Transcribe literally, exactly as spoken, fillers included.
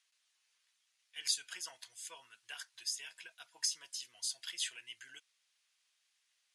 Elle se présente en forme d'arc de cercle approximativement centré sur la nébuleuse.